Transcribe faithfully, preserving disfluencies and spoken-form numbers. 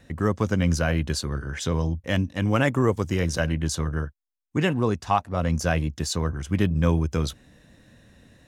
I grew up with an anxiety disorder. So, and, and when I grew up with the anxiety disorder, we didn't really talk about anxiety disorders. We didn't know what those